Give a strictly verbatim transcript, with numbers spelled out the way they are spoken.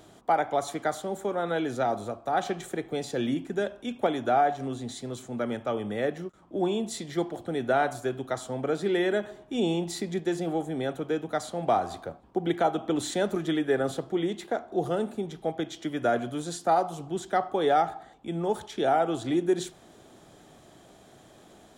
Para a classificação foram analisados a taxa de frequência líquida e qualidade nos ensinos fundamental e médio, o índice de oportunidades da educação brasileira e índice de desenvolvimento da educação básica. Publicado pelo Centro de Liderança Política, o ranking de competitividade dos estados busca apoiar e nortear os líderes